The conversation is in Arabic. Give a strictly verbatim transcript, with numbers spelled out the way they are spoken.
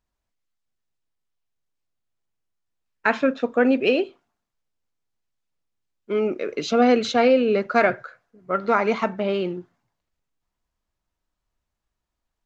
عارفة بتفكرني بإيه؟ مم، شبه الشاي الكرك، برضو عليه حبهان.